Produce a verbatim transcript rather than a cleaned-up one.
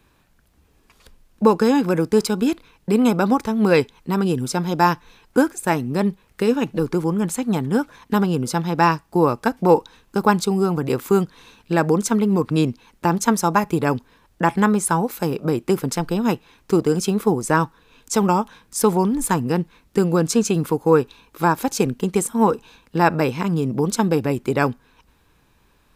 Bộ Kế hoạch và Đầu tư cho biết, đến ngày ba mươi mốt tháng mười năm hai nghìn không trăm hai mươi ba, ước giải ngân kế hoạch đầu tư vốn ngân sách nhà nước năm hai nghìn không trăm hai mươi ba của các bộ, cơ quan trung ương và địa phương là bốn trăm lẻ một nghìn tám trăm sáu mươi ba tỷ đồng, đạt năm mươi sáu phẩy bảy mươi tư phần trăm kế hoạch Thủ tướng Chính phủ giao. Trong đó, số vốn giải ngân từ nguồn chương trình phục hồi và phát triển kinh tế xã hội là bảy mươi hai nghìn bốn trăm bảy mươi bảy tỷ đồng,